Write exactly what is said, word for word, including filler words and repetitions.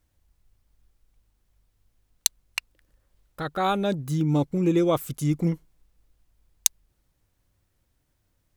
Kaka na di makung lele wafiti kung.